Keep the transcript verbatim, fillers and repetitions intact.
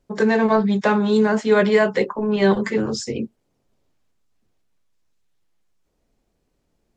tener más vitaminas y variedad de comida, aunque no sé.